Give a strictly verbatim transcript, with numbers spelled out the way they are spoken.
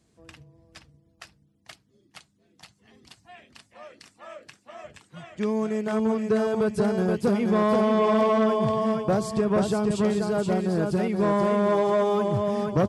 جونی نمونده به تنت ای وای، بس که با شمشیر زدنت ای وای، با